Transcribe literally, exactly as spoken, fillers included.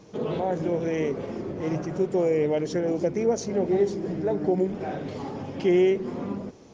no más los del Instituto de Evaluación Educativa, sino que es un plan común que